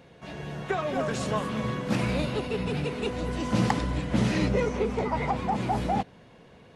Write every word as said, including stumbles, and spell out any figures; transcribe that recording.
Go with the slump.